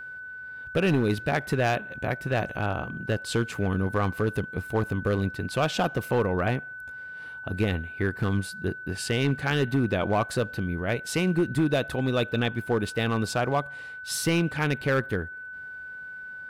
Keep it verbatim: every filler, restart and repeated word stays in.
But anyways, back to that, back to that, um, that search warrant over on fourth and Burlington. So I shot the photo, right? Again, here comes the, the same kind of dude that walks up to me, right? Same dude that told me like the night before to stand on the sidewalk. Same kind of character.